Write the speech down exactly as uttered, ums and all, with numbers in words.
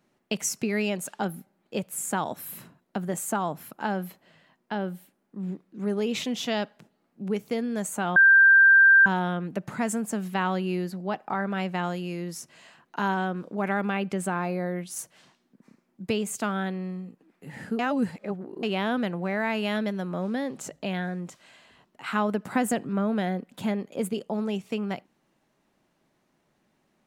experience of itself, of the self, of, of r- relationship within the self, um, the presence of values. What are my values? Um, what are my desires based on who I am and where I am in the moment, and how the present moment can, is the only thing that